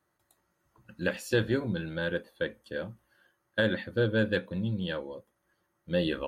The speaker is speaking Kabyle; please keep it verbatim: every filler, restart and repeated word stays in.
Leḥsab-iw melmi ara tfakka, a leḥbab ad ken-in-yaweḍ, ma yebɣa.